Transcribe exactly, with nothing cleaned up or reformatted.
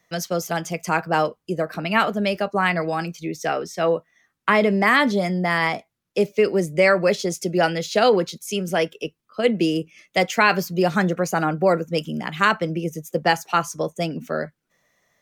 was posted on TikTok about either coming out with a makeup line or wanting to do so. So I'd imagine that if it was their wishes to be on the show, which it seems like it could be, that Travis would be one hundred percent on board with making that happen because it's the best possible thing for